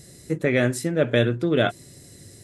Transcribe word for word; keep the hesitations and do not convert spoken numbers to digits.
Esta canción de apertura.